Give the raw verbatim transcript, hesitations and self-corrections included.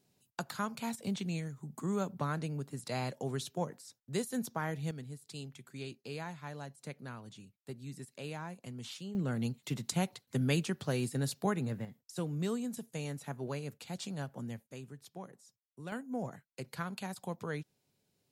a Comcast engineer who grew up bonding with his dad over sports. This inspired him and his team to create A I Highlights technology that uses A I and machine learning to detect the major plays in a sporting event, so millions of fans have a way of catching up on their favorite sports. Learn more at Comcast Corporation.